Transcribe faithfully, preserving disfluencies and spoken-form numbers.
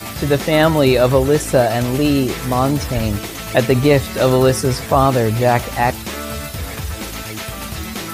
to the family of Alyssa and Lee Montaigne at the gift of Alyssa's father, Jack Atkins.